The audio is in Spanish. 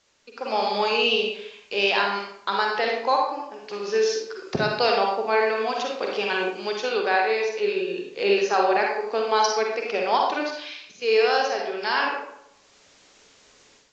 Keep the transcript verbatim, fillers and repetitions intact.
y como muy eh, am, amante del coco, entonces trato de no comerlo mucho porque en muchos lugares el, el sabor a coco es más fuerte que en otros. Si he ido a desayunar,